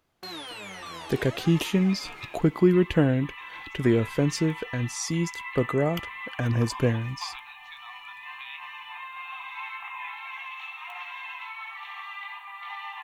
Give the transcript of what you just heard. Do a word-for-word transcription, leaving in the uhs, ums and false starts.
The Kakhetians quickly returned to the offensive and seized Bagrat and his parents.